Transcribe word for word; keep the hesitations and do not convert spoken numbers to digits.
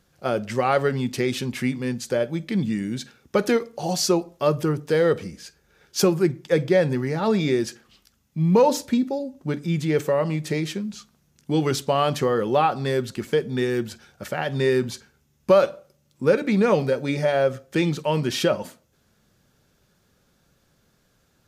uh, driver mutation treatments that we can use, but there are also other therapies. So the, again, the reality is most people with E G F R mutations will respond to our erlotinibs, gefitinibs, afatinibs, but let it be known that we have things on the shelf